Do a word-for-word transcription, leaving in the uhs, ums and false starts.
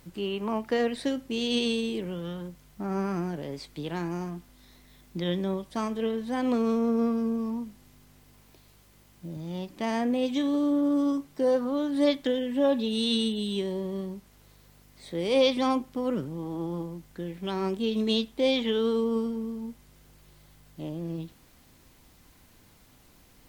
que mon cœur soupire en respirant de nos tendres amours. Et à mes joues que vous êtes jolie, c'est donc pour vous que je languis nuit et jour. Et